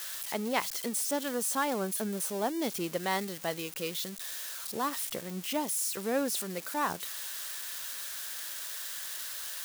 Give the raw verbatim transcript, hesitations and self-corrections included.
And yet, instead of the silence and the solemnity demanded by the occasion, laughter and jests arose from the crowd.